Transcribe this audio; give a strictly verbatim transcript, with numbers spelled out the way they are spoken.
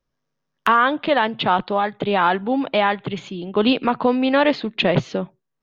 Ha anche lanciato altri album e altri singoli, ma con minore successo.